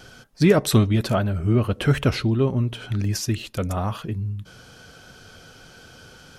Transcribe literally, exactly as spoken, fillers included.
Sie absolvierte eine höhere Töchterschule und ließ sich danach in